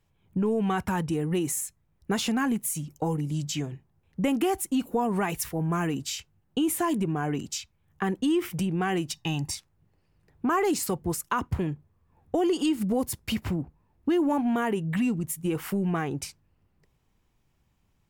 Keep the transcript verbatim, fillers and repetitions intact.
no matter their race, nationality or religion. Dem get equal rights for marriage, inside the marriage, and if the marriage end. Marriage suppose happen only if both people wey wan marry gree with their full mind.